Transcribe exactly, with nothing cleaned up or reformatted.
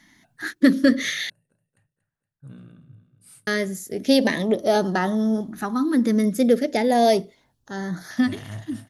À, khi bạn được à, bạn phỏng vấn mình thì mình xin được phép trả lời. À, Dạ.